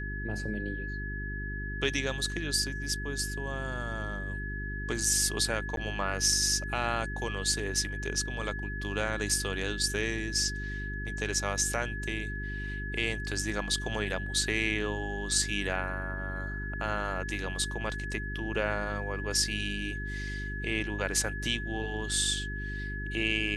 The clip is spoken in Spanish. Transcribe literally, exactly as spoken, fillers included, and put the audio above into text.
más o menos. Pues digamos que yo estoy dispuesto a, pues, o sea, como más a conocer, si me interesa como la cultura, la historia de ustedes, me interesa bastante. Eh, entonces, digamos, como ir a museos, ir a, a, digamos, como arquitectura o algo así, eh, lugares antiguos.